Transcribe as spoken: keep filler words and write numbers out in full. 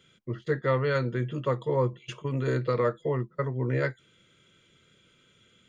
Ustekabean deitutako hauteskundeetarako elkarguneak